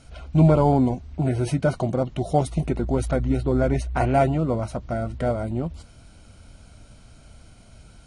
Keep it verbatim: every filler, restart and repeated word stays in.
Número uno, necesitas comprar tu hosting que te cuesta diez dólares al año, lo vas a pagar cada año.